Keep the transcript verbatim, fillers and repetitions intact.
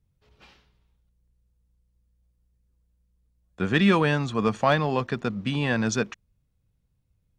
The video ends with a final look at the B N as it